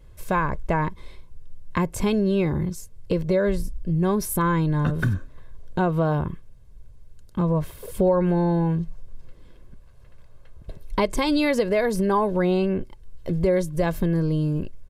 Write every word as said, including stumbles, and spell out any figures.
fact that at ten years, if there's no sign of of a of a formal at ten years, if there's no ring, there's definitely